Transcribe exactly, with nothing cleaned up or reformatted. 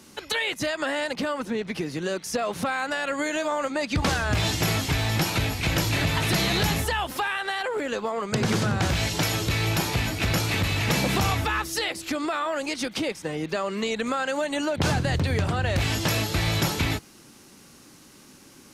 Three, take my hand and come with me because you look so fine that I really want to make you mine. I say you look so fine that I really want to make you mine. Four, five, six, come on and get your kicks. Now you don't need the money when you look like that, do you, honey?